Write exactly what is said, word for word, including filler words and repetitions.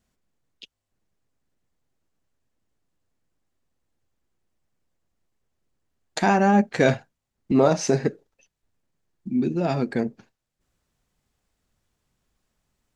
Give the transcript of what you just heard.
Caraca! Nossa, bizarro, cara.